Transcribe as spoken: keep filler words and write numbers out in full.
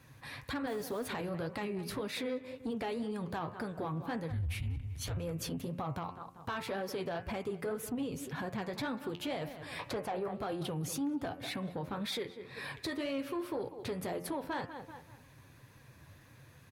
他们所采用的干预措施应该应用到更广泛的人群。下面请听报道。八十二岁的 Patty Goldsmith 和她的丈夫 Jeff 正在拥抱一种新的生活方式。这对夫妇正在做饭。